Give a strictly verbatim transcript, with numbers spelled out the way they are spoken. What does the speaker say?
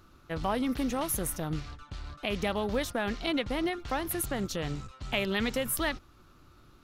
a volume control system, a double wishbone independent front suspension, a limited slip